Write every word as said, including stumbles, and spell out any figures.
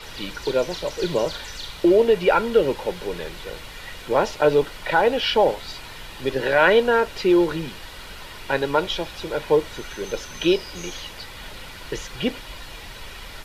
oder was auch immer, ohne die andere Komponente. Du hast also keine Chance, mit reiner Theorie eine Mannschaft zum Erfolg zu führen. Das geht nicht. Es gibt